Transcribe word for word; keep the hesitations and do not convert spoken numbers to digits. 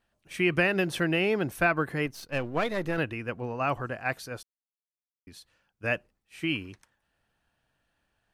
She abandons her name and fabricates a white identity that will allow her to access that she